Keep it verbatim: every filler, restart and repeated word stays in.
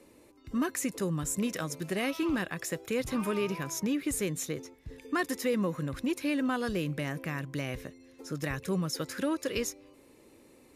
Max ziet Thomas niet als bedreiging, maar accepteert hem volledig als nieuw gezinslid. Maar de twee mogen nog niet helemaal alleen bij elkaar blijven. Zodra Thomas wat groter is,